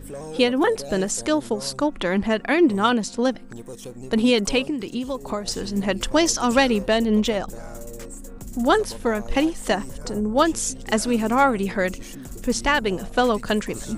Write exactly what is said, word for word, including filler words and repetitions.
He had once been a skillful sculptor and had earned an honest living, but he had taken to evil courses and had twice already been in jail. Once for a petty theft, and once, as we had already heard, for stabbing a fellow countryman.